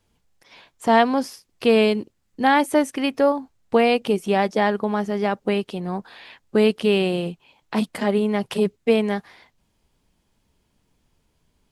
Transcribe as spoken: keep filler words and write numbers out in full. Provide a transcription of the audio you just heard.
Sabemos que nada está escrito, puede que si haya algo más allá, puede que no, puede que, ay, Karina, qué pena.